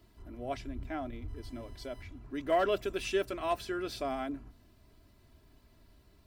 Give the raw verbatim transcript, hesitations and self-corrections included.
and Washington County is no exception. Regardless of the shift in officers assigned,